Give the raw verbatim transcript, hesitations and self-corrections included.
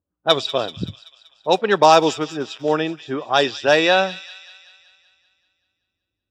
That was fun. Open your Bibles with me this morning to Isaiah